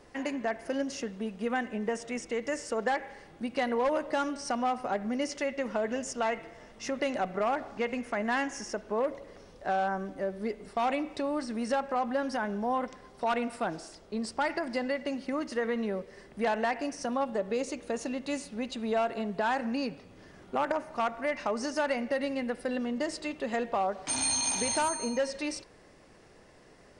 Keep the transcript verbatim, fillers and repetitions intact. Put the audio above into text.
That films should be given industry status so that we can overcome some of administrative hurdles like shooting abroad, getting finance support, um, uh, foreign tours, visa problems, and more foreign funds. In spite of generating huge revenue, we are lacking some of the basic facilities which we are in dire need. A lot of corporate houses are entering in the film industry to help out without industry.